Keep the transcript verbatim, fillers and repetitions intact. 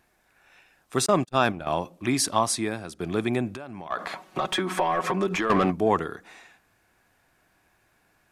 For some time now, Lise Assia has been living in Denmark, not too far from the German border.